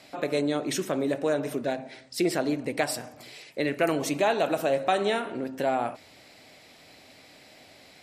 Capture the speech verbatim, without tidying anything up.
pequeños y sus familias puedan disfrutar sin salir de casa. En el plano musical, la Plaza de España, nuestra